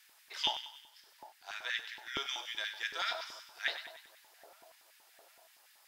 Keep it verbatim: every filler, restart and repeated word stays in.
écran avec le nom du navigateur. Aïe.